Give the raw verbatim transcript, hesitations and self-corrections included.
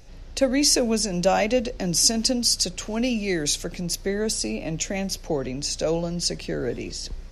Teresa was indicted and sentenced to twenty years for conspiracy and transporting stolen securities.